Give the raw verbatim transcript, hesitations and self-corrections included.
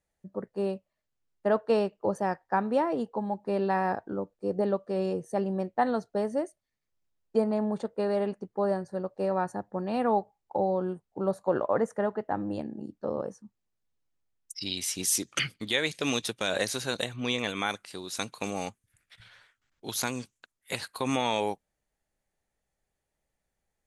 porque creo que, o sea, cambia y como que la lo que de lo que se alimentan los peces tiene mucho que ver el tipo de anzuelo que vas a poner o o l los colores, creo que también, y todo eso. Sí, sí, sí. Yo he visto mucho, pero eso es, es muy en el mar que usan como, usan, es como